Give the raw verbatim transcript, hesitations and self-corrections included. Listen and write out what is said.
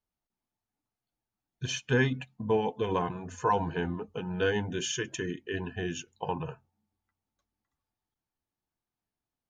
The state bought the land from him and named the city in his honor.